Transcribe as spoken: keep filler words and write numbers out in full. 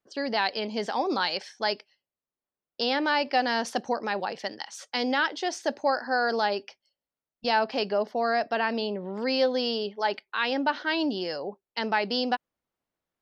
through that in his own life. Like, am I going to support my wife in this? And not just support her like, yeah, okay, go for it. But I mean, really, like, I am behind you. And by being behind